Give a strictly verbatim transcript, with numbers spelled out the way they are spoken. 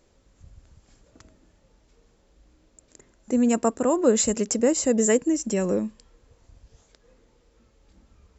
ты меня попробуешь я для тебя все обязательно сделаю